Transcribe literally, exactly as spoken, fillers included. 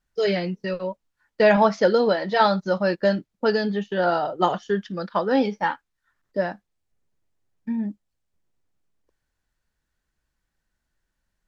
做研究，对，然后写论文这样子会跟会跟就是老师什么讨论一下，对，嗯。